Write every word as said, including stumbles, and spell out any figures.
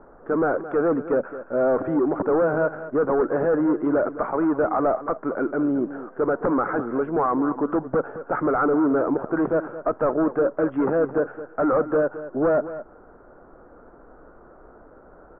كما كذلك في محتواها يدعو الأهالي إلى التحريض على قتل الأمنيين، كما تم حجز مجموعة من الكتب تحمل عناوين مختلفة: الطاغوت، الجهاد، العدة و